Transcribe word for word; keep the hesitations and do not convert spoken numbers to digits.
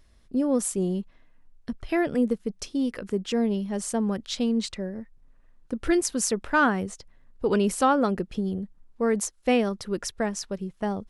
You will see. Apparently the fatigue of the journey has somewhat changed her." The prince was surprised, but when he saw Longue Epine, words failed to express what he felt.